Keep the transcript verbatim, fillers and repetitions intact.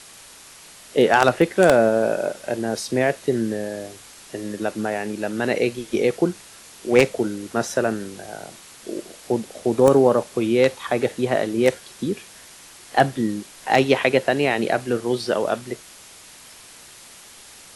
إيه على فكرة، أنا سمعت إن إن لما يعني لما أنا آجي آكل وآكل مثلا خض- خضار ورقيات، حاجة فيها ألياف كتير قبل أي حاجة تانية، يعني قبل الرز أو قبل